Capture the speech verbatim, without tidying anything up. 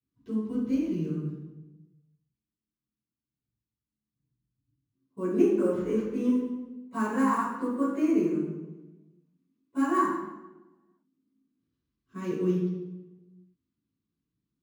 Hornitos estin para topoterion. Para. Hai oi.